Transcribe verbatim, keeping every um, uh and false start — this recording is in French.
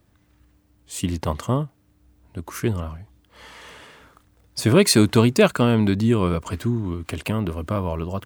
s'il est en train de coucher dans la rue. C'est vrai que c'est autoritaire quand même de dire, euh, après tout, euh, quelqu'un ne devrait pas avoir le droit de